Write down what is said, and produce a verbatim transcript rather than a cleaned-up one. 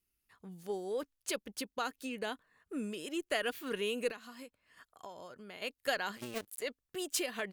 وہ چپچپا کیڑا میری طرف رینگ رہا ہے اور میں کراہیت سے پیچھے ہٹ